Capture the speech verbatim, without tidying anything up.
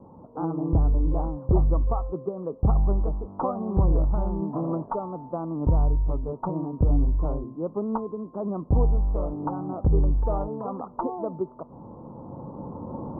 아멘 아멘 야 Vision pop the game like 팝은 같이 코인이 모여 한지만 써놨다는 라리 퍼게 되는 되는 털 예쁜 일은 그냥 부두 소리 I'm not feeling sorry I'm like hit the beat